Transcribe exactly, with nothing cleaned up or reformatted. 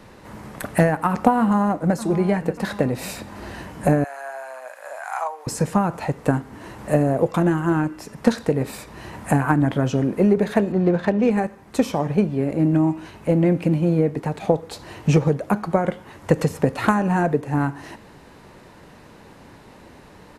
أعطاها مسؤوليات بتختلف أو صفات حتى وقناعات بتختلف عن الرجل، اللي بخلي اللي بخليها تشعر هي انه انه يمكن هي بدها تحط جهد اكبر تثبت حالها، بدها